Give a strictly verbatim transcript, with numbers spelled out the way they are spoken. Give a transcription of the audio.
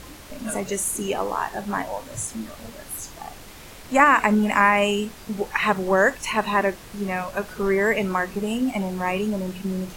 things. I just see a lot of my oldest and your oldest. But yeah, I mean, I w- have worked, have had a, you know, a career in marketing and in writing and in communication.